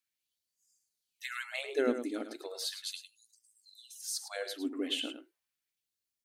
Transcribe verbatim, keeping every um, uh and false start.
The remainder of the article assumes least squares regression.